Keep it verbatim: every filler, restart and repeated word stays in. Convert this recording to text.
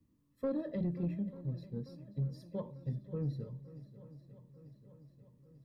Further education courses in sport and tourism.